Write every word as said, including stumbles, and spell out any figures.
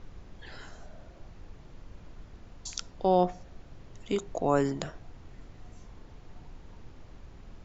о прикольно